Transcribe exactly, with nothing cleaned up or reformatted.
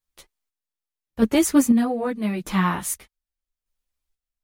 But this was no ordinary task.